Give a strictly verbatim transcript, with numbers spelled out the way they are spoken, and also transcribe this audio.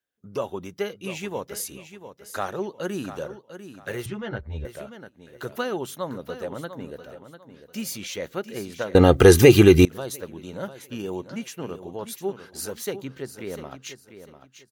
Доходите, Доходите и живота си. И живота си. Карл Рийдър. Резюме на книгата. Каква е основната тема на книгата? Ти си шефът е издадена през две хиляди и двадесета година и е отлично ръководство за всеки предприемач.